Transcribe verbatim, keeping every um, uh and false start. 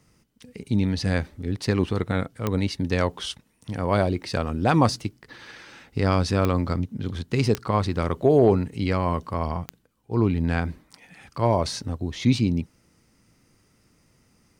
inimese või üldse elusorganismide jaoks vajalik, seal on lämmastik ja seal on ka mitmesugused teised gaasid, argoon ja ka oluline gaas nagu süsinik.